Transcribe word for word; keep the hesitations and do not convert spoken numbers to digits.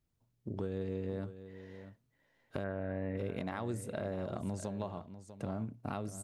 و آه يعني عاوز آه انظم لها. تمام، عاوز